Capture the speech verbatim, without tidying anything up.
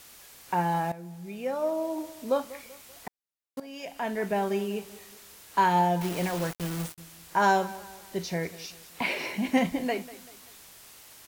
a real look at the underbelly of the inner workings of the church. And I